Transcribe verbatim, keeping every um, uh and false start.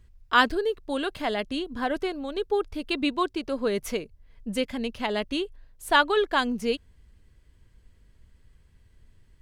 আধুনিক পোলো খেলাটি ভারতের মণিপুর থেকে বিবর্তিত হয়েছে, যেখানে খেলাটি সাগোল কাংজেই।